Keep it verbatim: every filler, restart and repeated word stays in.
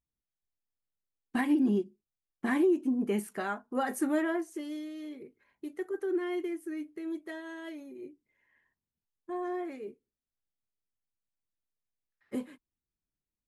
バリに、バリにですか？うわ、素晴らしい。行ったことないです。行ってみたい。はい。え、